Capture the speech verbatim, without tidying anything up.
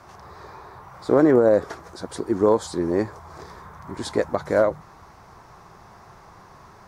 So anyway, it's absolutely roasting in here. I'll just get back out.